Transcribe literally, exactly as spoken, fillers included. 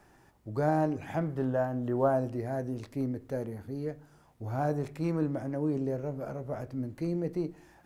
وقال الحمد لله لوالدي هذه القيمة التاريخية وهذه القيمة المعنوية اللي رفعت من قيمتي